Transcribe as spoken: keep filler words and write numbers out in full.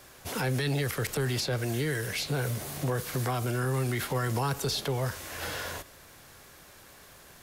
I've been here for thirty-seven years. I worked for Bob and Irwin before I bought the store.